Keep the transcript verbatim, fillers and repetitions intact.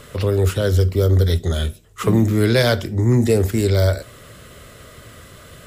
organisationsweise att göra en beräkning. Som du har lärt mindenféle